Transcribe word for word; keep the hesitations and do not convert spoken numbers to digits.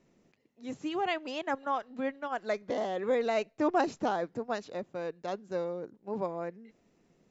You see what I mean? I'm not. We're not like that. We're like too much time, too much effort. Dunzo, move on.